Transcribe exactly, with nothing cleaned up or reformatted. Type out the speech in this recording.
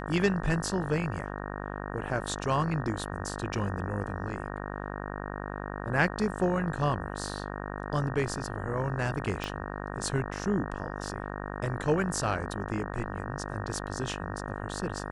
Even Pennsylvania would have strong inducements to join the Northern League. An active foreign commerce, on the basis of her own navigation, is her true policy, and coincides with the opinions and dispositions of her citizens.